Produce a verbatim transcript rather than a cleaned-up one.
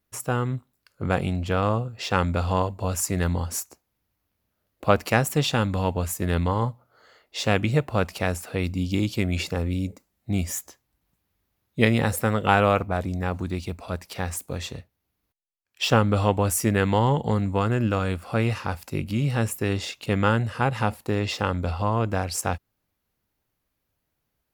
هستم و اینجا شنبه ها با سینماست. پادکست شنبه ها با سینما شبیه پادکست های دیگه‌ای که میشنوید نیست. یعنی اصلا قرار بر این نبوده که پادکست باشه. شنبه ها با سینما عنوان لایو های هفتگی هستش که من هر هفته شنبه ها در صفحه